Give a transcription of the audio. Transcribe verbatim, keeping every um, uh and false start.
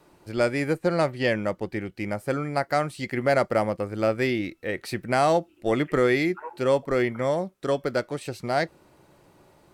Δηλαδή δεν θέλουν να βγαίνουν από τη ρουτίνα, θέλουν να κάνουν συγκεκριμένα πράγματα. Δηλαδή ε, ξυπνάω πολύ πρωί, τρώω πρωινό, τρώω πεντακόσια σνακ